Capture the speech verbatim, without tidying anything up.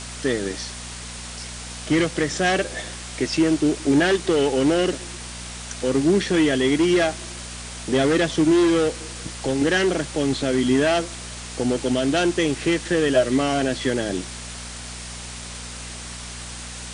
ustedes. Quiero expresar que siento un alto honor, orgullo y alegría de haber asumido con gran responsabilidad como comandante en jefe de la Armada Nacional.